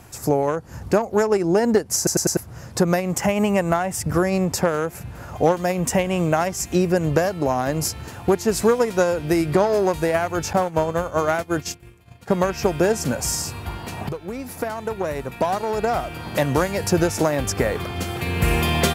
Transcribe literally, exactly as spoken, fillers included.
floor don't really lend itself to maintaining a nice green turf or maintaining nice even bed lines, which is really the, the goal of the average homeowner or average commercial business. But we've found a way to bottle it up and bring it to this landscape.